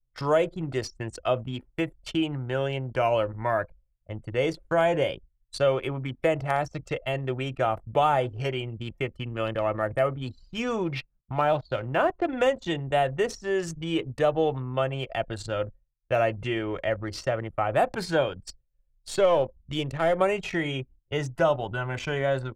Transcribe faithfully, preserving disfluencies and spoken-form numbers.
striking distance of the fifteen million dollars mark. And today's Friday, so it would be fantastic to end the week off by hitting the fifteen million dollars mark. That would be a huge milestone. Not to mention that this is the double money episode that I do every seventy-five episodes. So the entire money tree is doubled. And I'm going to show you guys